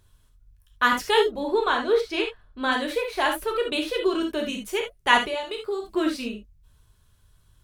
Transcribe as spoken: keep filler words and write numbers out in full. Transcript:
আজকাল বহু মানুষ যে মানসিক স্বাস্থ্যকে বেশি গুরুত্ব দিচ্ছে তাতে আমি খুব খুশি।